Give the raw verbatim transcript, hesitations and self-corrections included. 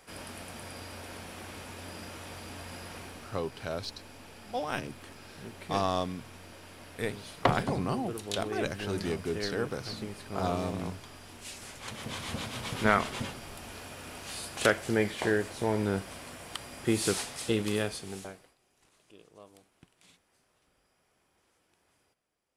protest blank. Okay. Um, it, I don't know. That might actually be a good service. Um, now, check to make sure it's on the piece of A B S in the back.